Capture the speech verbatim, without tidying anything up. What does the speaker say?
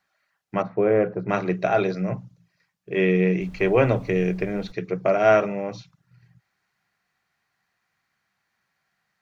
más fuertes, más letales, ¿no? Eh, y que bueno, que tenemos que prepararnos.